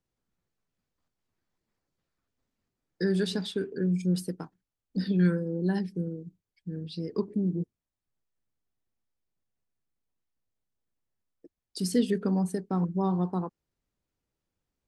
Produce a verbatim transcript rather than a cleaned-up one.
Euh, je cherche, euh, je ne sais pas. Je, là, je, je- j'ai aucune idée. Tu sais, je vais commencer par voir par rapport.